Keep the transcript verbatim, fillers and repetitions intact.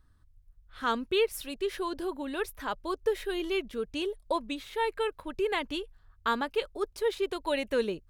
হাম্পির স্মৃতিসৌধগুলোর স্থাপত্যশৈলীর জটিল ও বিস্ময়কর খুঁটিনাটি আমাকে উচ্ছ্বসিত করে তোলে।